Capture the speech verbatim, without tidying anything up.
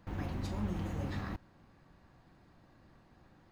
ไปถึงช่วงนี้เลยค่ะ